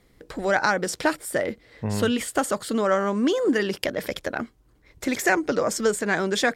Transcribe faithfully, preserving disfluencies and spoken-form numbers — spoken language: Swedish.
på våra arbetsplatser mm. så listas också några av de mindre lyckade effekterna. Till exempel då så visar den här undersökningen